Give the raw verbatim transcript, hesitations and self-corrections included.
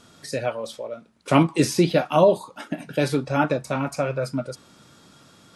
sehr herausfordernd. Trump ist sicher auch ein Resultat der Tatsache, dass man das